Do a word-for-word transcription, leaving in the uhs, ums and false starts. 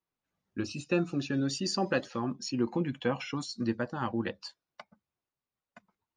Le système fonctionne aussi sans plate-forme si le conducteur chausse des patins à roulettes.